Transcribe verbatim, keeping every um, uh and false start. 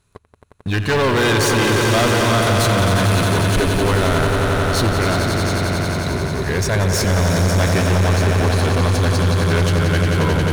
Yo quiero ver si va a haber una canción en México que pueda superar, porque esa canción es la que yo más he puesto con las elecciones de derecho de México